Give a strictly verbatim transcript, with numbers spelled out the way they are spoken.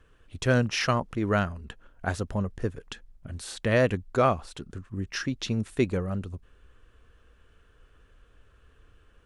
He turned sharply round, as upon a pivot, and stared aghast at the retreating figure under the